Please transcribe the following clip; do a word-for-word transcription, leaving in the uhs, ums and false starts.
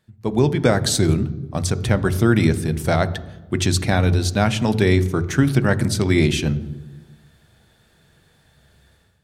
But we'll be back soon, on September thirtieth, in fact, which is Canada's National Day for Truth and Reconciliation.